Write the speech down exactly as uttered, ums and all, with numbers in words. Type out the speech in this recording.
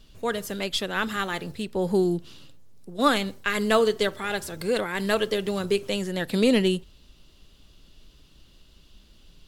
important to make sure that I'm highlighting people who, one, I know that their products are good, or I know that they're doing big things in their community.